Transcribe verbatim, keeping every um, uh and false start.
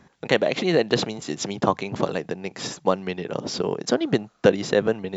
Okay, but actually that just means it's me talking for like the next one minute or so. It's only been thirty-seven minutes.